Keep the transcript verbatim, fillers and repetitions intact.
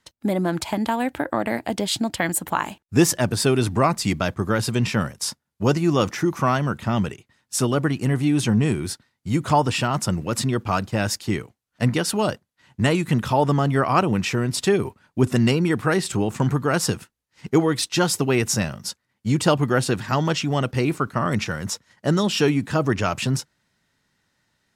Minimum ten dollars per order. Additional terms apply. This episode is brought to you by Progressive Insurance. Whether you love true crime or comedy, celebrity interviews or news, you call the shots on what's in your podcast queue. And guess what? Now you can call them on your auto insurance too with the Name Your Price tool from Progressive. It works just the way it sounds. You tell Progressive how much you want to pay for car insurance, and they'll show you coverage options